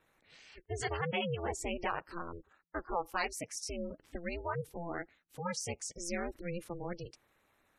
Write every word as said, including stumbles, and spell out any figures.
Visit Hyundai U S A dot com or call five six two, three one four, four six zero three for more details.